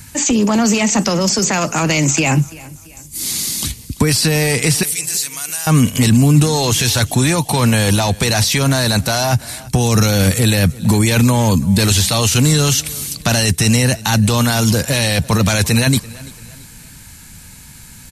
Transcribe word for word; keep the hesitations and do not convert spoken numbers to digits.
Sí, buenos días a todos sus audiencia. Pues eh, este fin de semana el mundo se sacudió con eh, la operación adelantada por eh, el eh, gobierno de los Estados Unidos para detener a Donald, eh, por, para detener a Nicolás